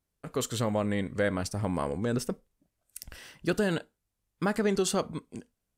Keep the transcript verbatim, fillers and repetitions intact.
koska se on vaan niin veemäistä hommaa mun mielestä. Joten mä kävin tuossa